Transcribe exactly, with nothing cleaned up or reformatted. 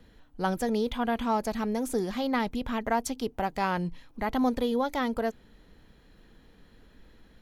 หลังจากนี้ททท.จะทำหนังสือให้นายพิพัฒน์รัชกิจประการรัฐมนตรีว่าการกระ